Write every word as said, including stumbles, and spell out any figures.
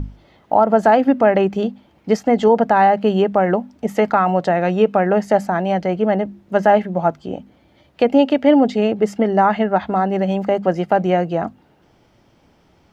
और वज़ाइफ भी पढ़ रही थी, जिसने जो बताया कि ये पढ़ लो इससे काम हो जाएगा, ये पढ़ लो इससे आसानी आ जाएगी, मैंने वज़ाइफ भी बहुत किए। कहती हैं कि फिर मुझे बिस्मिल्लाहिर्रहमानिर्रहीम का एक वजीफ़ा दिया गया